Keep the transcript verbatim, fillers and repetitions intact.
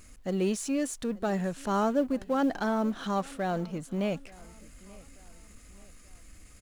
Alicia stood by her father with one arm half round his neck.